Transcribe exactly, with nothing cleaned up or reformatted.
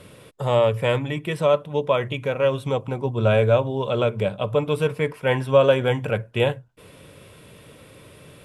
हाँ, फैमिली के साथ वो पार्टी कर रहा है, उसमें अपने को बुलाएगा, वो अलग है। अपन तो सिर्फ एक फ्रेंड्स वाला इवेंट रखते हैं।